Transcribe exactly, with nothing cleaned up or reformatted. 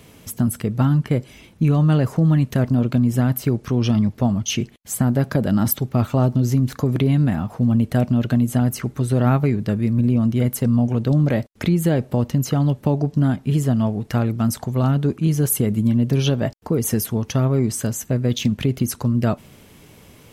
Afganistanske banke i omele humanitarne organizacije u pružanju pomoći. Sada kada nastupa hladno zimsko vrijeme, a humanitarne organizacije upozoravaju da bi milion djece moglo da umre, kriza je potencijalno pogubna i za novu talibansku vladu i za Sjedinjene države, koje se suočavaju sa sve većim pritiskom da